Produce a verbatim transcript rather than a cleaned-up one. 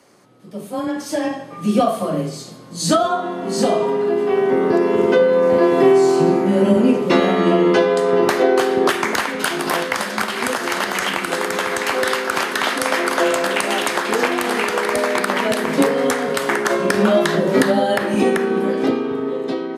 Που το φώναξα δυο φορές. Ζω, ζω. Σημερώνει πάλι.